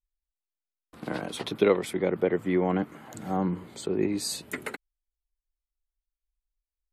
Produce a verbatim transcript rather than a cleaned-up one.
Alright, so I tipped it over so we got a better view on it. Um, so these